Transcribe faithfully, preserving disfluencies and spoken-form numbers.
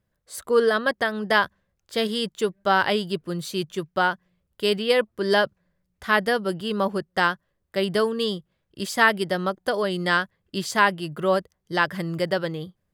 School ꯑꯃꯇꯪꯗ ꯆꯍꯤ ꯆꯨꯞꯄ ꯑꯩꯒꯤ ꯄꯨꯟꯁꯤ ꯆꯨꯞꯄ ꯀꯦꯔꯤꯌꯔ ꯄꯨꯜꯂꯞ ꯊꯥꯗꯕꯒꯤ ꯃꯍꯨꯠꯇ ꯀꯩꯗꯧꯅꯤ ꯏꯁꯥꯒꯤꯗꯃꯛꯇ ꯑꯣꯏꯅ ꯏꯁꯥꯒꯤ ꯒ꯭ꯔꯣꯠ ꯂꯥꯛꯍꯟꯒꯗꯕꯅꯤ꯫